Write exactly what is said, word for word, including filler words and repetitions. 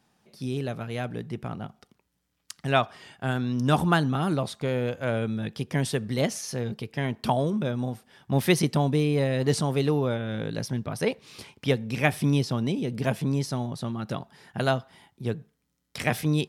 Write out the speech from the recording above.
qui est la variable dépendante. Alors, euh, normalement, lorsque euh, quelqu'un se blesse, euh, quelqu'un tombe, euh, mon, mon fils est tombé euh, de son vélo euh, la semaine passée, puis il a graffiné son nez, il a graffiné son, son menton. Alors, il a graffiné